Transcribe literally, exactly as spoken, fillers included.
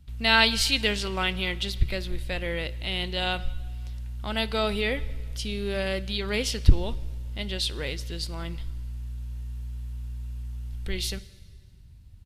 Now you see there's a line here just because we feathered it, and uh, I want to go here to uh, the eraser tool and just erase this line. Pretty simple.